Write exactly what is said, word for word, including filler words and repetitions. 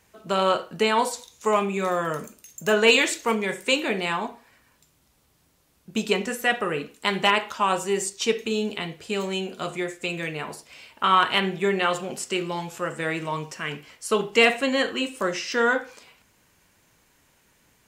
the nails from your, the layers from your fingernail begin to separate, and that causes chipping and peeling of your fingernails, uh, and your nails won't stay long for a very long time. So definitely, for sure,